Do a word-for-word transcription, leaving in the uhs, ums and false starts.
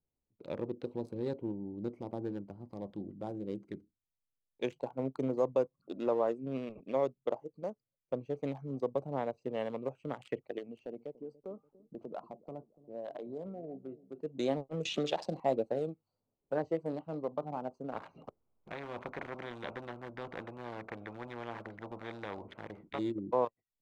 قربت تخلص اهيت، ونطلع بعد الامتحانات على طول بعد العيد كده. قشطة، احنا ممكن نظبط لو عايزين نقعد براحتنا. فأنا شايف إن احنا نظبطها مع نفسنا، يعني ما نروحش مع الشركة، لأن الشركات يا اسطى بتبقى حاطة لك أيام وبتبقى يعني مش مش أحسن حاجة، فاهم؟ فأنا شايف إن احنا نظبطها مع نفسنا أحسن. ايوه، فاكر الراجل اللي قابلنا هناك دوت قال لنا كلموني وانا هحجز لكم فيلا ومش عارف ايه. اه